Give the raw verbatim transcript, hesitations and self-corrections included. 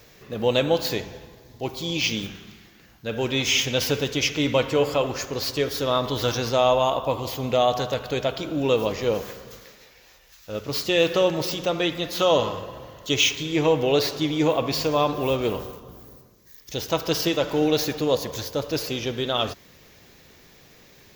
nebo nemoci, potíží, nebo když nesete těžký baťoch a už prostě se vám to zařezává a pak ho sundáte, tak to je taky úleva, že jo? Prostě je to, musí tam být něco těžkého, bolestivého, aby se vám ulevilo. Představte si takovouhle situaci, představte si, že by náš